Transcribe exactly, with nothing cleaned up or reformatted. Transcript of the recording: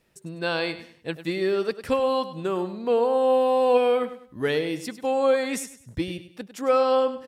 night and feel the cold no more. Raise your voice, beat the drum,